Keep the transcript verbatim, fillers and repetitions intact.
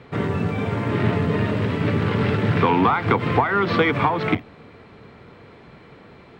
The lack of fire-safe housekeeping.